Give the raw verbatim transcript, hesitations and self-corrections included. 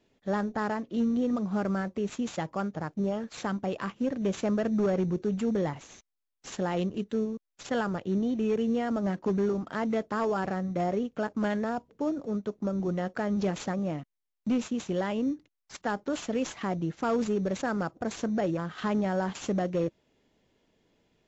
lantaran ingin menghormati sisa kontraknya sampai akhir Desember dua ribu tujuh belas. Selain itu, selama ini dirinya mengaku belum ada tawaran dari klub manapun untuk menggunakan jasanya. Di sisi lain, status Riz Hadi Fauzi bersama Persebaya hanyalah sebagai